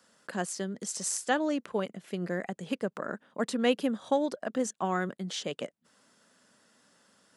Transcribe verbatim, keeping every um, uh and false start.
custom is to steadily point a finger at the hiccuper or to make him hold up his arm and shake it.